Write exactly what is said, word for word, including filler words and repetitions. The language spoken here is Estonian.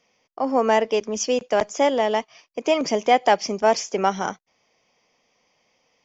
Ohumärgid, mis viitavad sellele, et ilmselt jätab sind varsti maha.